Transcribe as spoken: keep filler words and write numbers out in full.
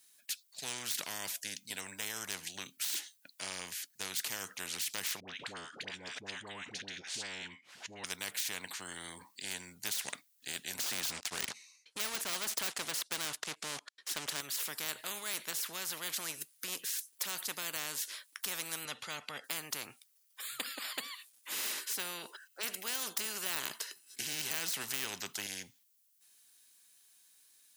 closed off the, you know, narrative loops of those characters, especially Dirk, and that they're going to do the same for the Next Gen crew in this one, in, in season three. Yeah, with all this talk of a spin-off, people sometimes forget, oh right, this was originally be- talked about as giving them the proper ending. So it will do that. He has revealed that the